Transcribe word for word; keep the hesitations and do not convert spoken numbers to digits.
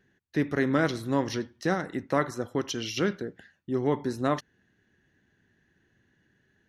Ти приймеш знов життя і так захочеш жити, його пізнавши.